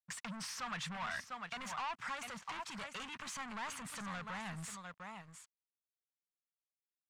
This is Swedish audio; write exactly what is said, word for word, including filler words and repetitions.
and so much more. So much and more. It's all priced and at fifty to eighty percent less than similar brands. Similar brands.